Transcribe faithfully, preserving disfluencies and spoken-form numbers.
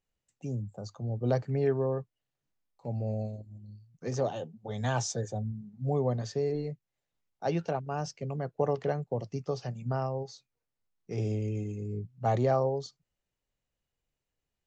distintas, como Black Mirror, como... Esa, eh, buenaza, esa muy buena serie. Hay otra más que no me acuerdo, que eran cortitos animados, eh, variados.